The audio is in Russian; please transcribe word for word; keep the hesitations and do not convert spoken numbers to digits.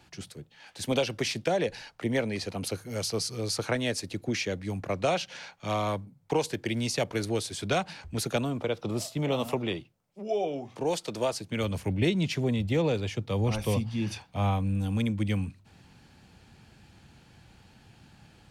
чувствовать. То есть мы даже посчитали, примерно, если там сохраняется текущий объем продаж, просто перенеся производство сюда, мы сэкономим порядка двадцать миллионов рублей. Воу. Просто двадцать миллионов рублей, ничего не делая за счет того, Офигеть. что мы не будем...